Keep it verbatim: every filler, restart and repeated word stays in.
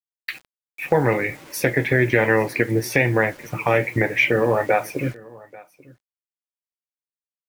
Formerly, the Secretary-General was given the same rank as a High Commissioner or Ambassador.